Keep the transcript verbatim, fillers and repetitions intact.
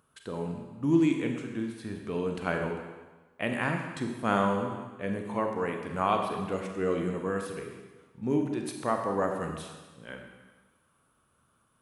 Stone duly introduced his bill entitled An Act to Found and Incorporate the Knobs Industrial University, moved its proper reference, and